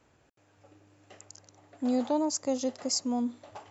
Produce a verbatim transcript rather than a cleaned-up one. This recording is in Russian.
ньютоновская жидкость мон